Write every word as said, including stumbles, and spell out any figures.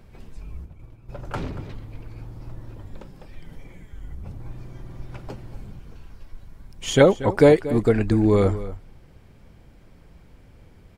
So, okay, we're gonna do uh,